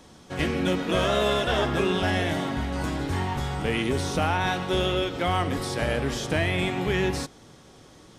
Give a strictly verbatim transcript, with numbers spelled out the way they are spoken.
In the blood of the Lamb, lay aside the garments that are stained with